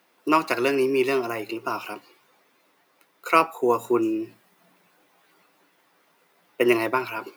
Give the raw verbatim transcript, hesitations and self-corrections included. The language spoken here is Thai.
นอกจากเรื่องนี้มีเรื่องอะไรอีกหรือเปล่าครับครอบครัวคุณเป็นยังไงบ้างครับ